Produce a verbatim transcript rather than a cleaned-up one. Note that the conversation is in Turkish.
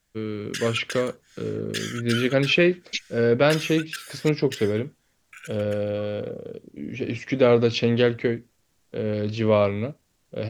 Eee, başka, eee, izlenecek, hani, şey, eee, ben şey kısmını çok severim. Eee, şey Üsküdar'da Çengelköy, eee, civarını. Eee